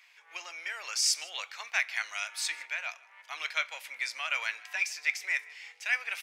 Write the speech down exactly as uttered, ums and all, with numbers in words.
Will a mirrorless, smaller, compact camera suit you better? I'm Luke Hopewell from Gizmodo, and thanks to Dick Smith, today we're going to